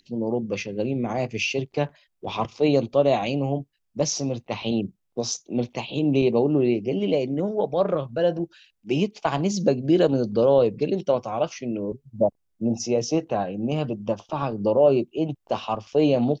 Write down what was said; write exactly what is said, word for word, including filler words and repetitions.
من اوروبا شغالين معايا في الشركه، وحرفيا طالع عينهم بس مرتاحين. بس مرتاحين ليه؟ بقول له ليه؟ قال لي لان هو بره في بلده بيدفع نسبه كبيره من الضرائب. قال لي انت ما تعرفش ان اوروبا من سياستها انها بتدفعك ضرائب انت حرفيا